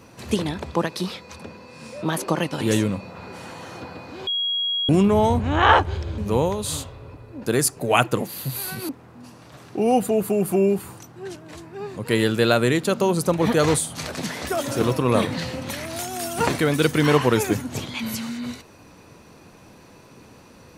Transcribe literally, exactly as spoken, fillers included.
Tina, por aquí. Más corredores. Y hay uno. Uno, ¡ah! Dos, tres, cuatro. Uf, uf, uf, uf. Ok, el de la derecha todos están volteados hacia el otro lado. Así que vendré primero por este.